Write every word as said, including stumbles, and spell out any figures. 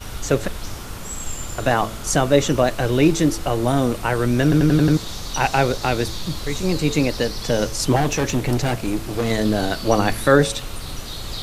So about salvation by allegiance alone, I remember I, I, I was preaching and teaching at the to small church in Kentucky when uh, when I first